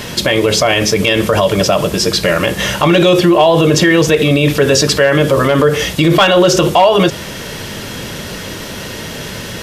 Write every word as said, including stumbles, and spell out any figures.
Spangler Science again for helping us out with this experiment. I'm going to go through all of the materials that you need for this experiment, but remember, you can find a list of all the materials